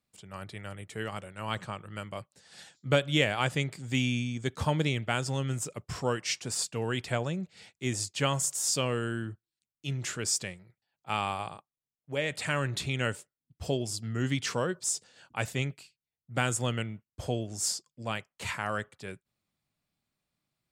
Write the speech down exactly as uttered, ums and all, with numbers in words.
to nineteen ninety-two. I don't know. I can't remember. But yeah, I think the the comedy in Baz Luhrmann's approach to storytelling is just so interesting. Uh, where Tarantino f- pulls movie tropes, I think Baz Luhrmann pulls like character